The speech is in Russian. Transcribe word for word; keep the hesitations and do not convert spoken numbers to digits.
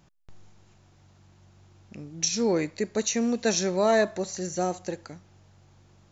джой ты почему то живая после завтрака